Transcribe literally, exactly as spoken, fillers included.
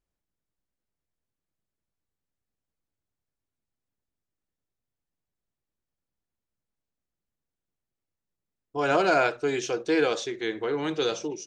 Bueno, ahora estoy soltero, así que en cualquier momento las uso.